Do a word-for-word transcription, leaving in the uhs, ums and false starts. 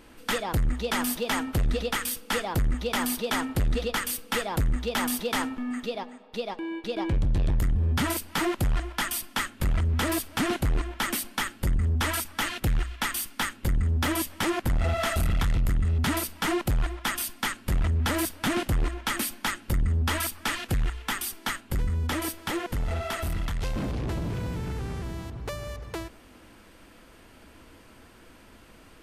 Get up, get up, get up, get get get up, get up, get up, get get get up, get up, get up, get up, get up, get up, get up.